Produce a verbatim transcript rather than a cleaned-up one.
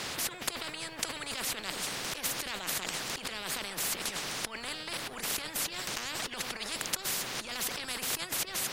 Es un tratamiento comunicacional, es trabajar y trabajar en serio, ponerle urgencia a los proyectos y a las emergencias